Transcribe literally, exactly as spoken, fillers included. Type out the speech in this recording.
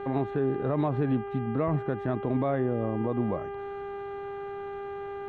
Ramasser des petites branches quand il y a un tombail en bas du bail.